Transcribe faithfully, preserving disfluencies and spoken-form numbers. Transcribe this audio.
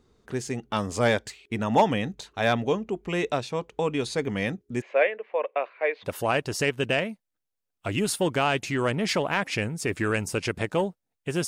increasing anxiety. In a moment, I am going to play a short audio segment designed for a high school. To fly to save the day? A useful guide to your initial actions if you're in such a pickle is a